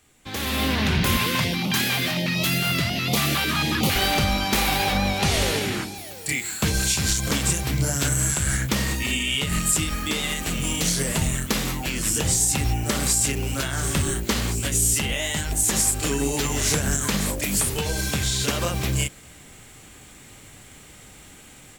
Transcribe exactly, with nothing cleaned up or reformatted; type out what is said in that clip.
Ты хочешь быть одна, и я тебе не нужен, и за стеной стена, на сердце стужа. Ты вспомнишь обо мне.